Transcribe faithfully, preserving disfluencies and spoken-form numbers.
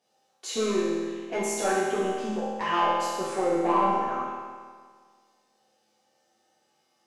to and started getting people out before the bomb went off.